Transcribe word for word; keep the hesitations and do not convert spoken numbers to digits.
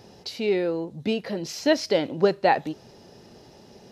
to be consistent with that behavior.